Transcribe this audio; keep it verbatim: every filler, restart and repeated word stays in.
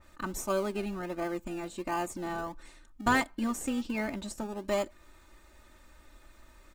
I'm slowly getting rid of everything, as you guys know, but you'll see here in just a little bit